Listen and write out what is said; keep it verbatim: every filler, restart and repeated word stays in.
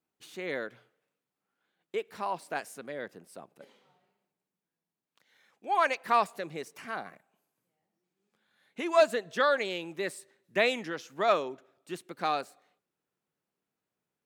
shared, it cost that Samaritan something. One, it cost him his time. He wasn't journeying this dangerous road just because